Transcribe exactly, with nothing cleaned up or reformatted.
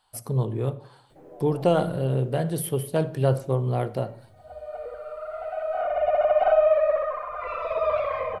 baskın oluyor. Burada e, bence sosyal platformlarda